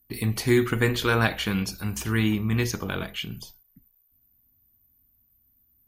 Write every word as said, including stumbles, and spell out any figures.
in two provincial elections and three municipal elections.